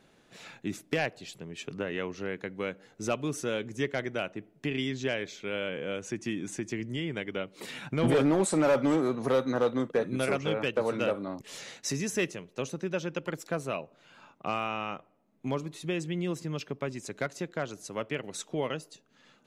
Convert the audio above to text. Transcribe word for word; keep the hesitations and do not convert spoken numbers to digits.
И в пятничном еще, да, я уже как бы забылся, где, когда. Ты переезжаешь э, с, эти, с этих дней иногда. Но Вернулся вот, на, родную, в, на родную пятницу на родную уже пятницу, довольно да. давно. В связи с этим, потому что ты даже это предсказал, а, может быть, у тебя изменилась немножко позиция. Как тебе кажется, во-первых, скорость,